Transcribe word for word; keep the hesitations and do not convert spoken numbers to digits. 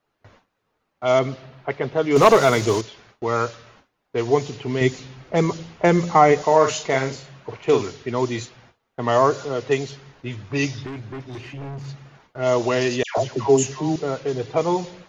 Um, I can tell you another anecdote where they wanted to make M I R scans of children. You know, these M I R uh, things, these big, big, big machines uh, where you have to go through uh, in a tunnel